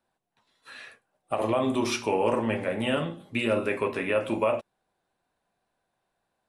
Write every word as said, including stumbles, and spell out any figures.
Harlanduzko hormen gainean bi aldeko teilatu bat